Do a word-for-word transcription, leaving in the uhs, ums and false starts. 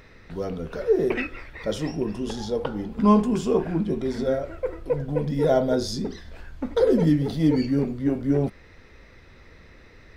Bwanga kale kasuku ntusiza kubino nontuso okunjogeza gundi y'amazzi kale bye biki ebyo byo byo